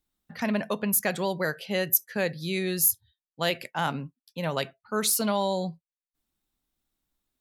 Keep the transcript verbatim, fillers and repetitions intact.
kind of an open schedule where kids could use like, um, you know, like personal